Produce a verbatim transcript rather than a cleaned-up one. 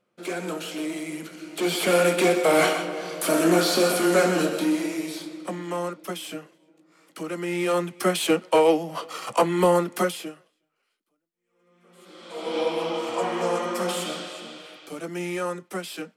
Get no sleep, just trying to get by, finding myself in remedies. I'm under pressure, putting me under pressure. Oh, I'm under pressure. Oh, I'm under pressure, putting me under pressure.